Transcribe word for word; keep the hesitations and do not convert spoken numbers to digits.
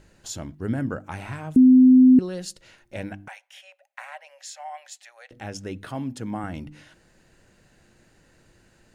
Some remember, I have a list and I keep adding songs to it as they come to mind.